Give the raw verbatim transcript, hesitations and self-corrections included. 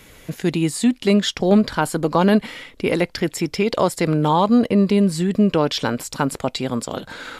für die Südlink-Stromtrasse begonnen, die Elektrizität aus dem Norden in den Süden Deutschlands transportieren soll.